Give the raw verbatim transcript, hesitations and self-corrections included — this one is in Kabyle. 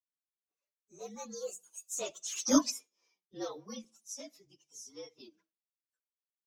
Laman i as-d-tettak tektubt neɣ win tettaf deg tezlatin.